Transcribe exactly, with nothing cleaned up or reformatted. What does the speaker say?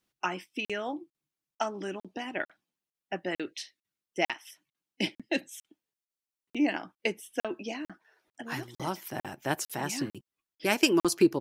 I feel a little better about death. It's, you know, it's so, yeah. I, I love it. that. That's fascinating. Yeah. yeah, I think most people